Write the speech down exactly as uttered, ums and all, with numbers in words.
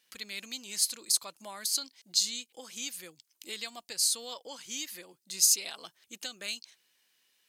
primeiro-ministro Scott Morrison de horrível. Ele é uma pessoa horrível, disse ela. E também